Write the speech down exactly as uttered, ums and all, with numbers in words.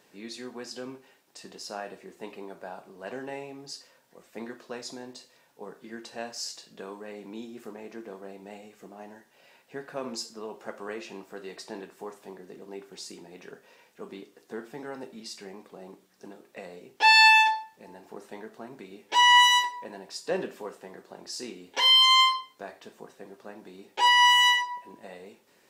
Use your wisdom to decide if you're thinking about letter names, or finger placement, or ear test, do, re, mi for major, do, re, me for minor. Here comes the little preparation for the extended fourth finger that you'll need for C major. It'll be third finger on the E string playing the note A, and then fourth finger playing B, and then extended fourth finger playing C, back to fourth finger playing B, and A,